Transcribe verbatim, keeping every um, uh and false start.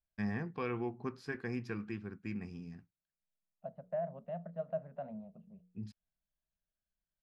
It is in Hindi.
हैं, पर वो खुद से कहीं चलती फिरती नहीं है। अच्छा, पैर होते हैं पर चलता फिरता नहीं है कुछ भी।